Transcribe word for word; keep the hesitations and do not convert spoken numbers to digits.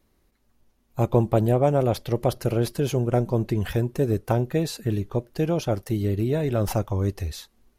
Acompañaban a las tropas terrestres un gran contingente de tanques, helicópteros, artillería y lanzacohetes.